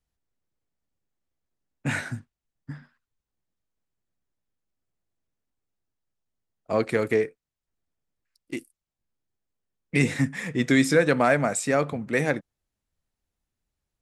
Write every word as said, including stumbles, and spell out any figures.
Ok, ok. Y, y, y tuviste una llamada demasiado compleja.